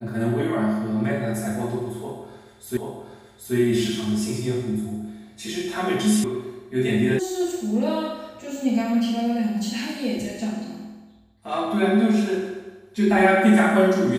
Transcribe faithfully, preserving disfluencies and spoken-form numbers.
可能微软和 Meta 的财报都不错，所以所以市场的信心也很足。其实他们之前有点低的，但是除了就是你刚刚提到的两个，其他也在涨吗？啊，对啊，就是就大家更加关注于